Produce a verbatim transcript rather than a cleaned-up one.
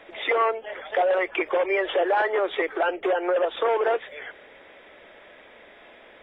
Cada vez que comienza el año se plantean nuevas obras.